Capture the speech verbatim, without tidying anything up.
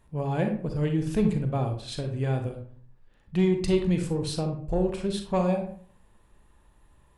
Why, what are you thinking about? Said the other. Do you take me for some paltry squire?